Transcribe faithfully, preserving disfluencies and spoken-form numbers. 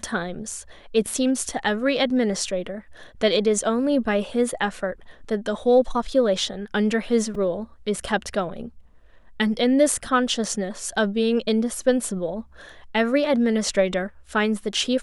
times, it seems to every administrator that it is only by his effort that the whole population under his rule is kept going. And in this consciousness of being indispensable, every administrator finds the chief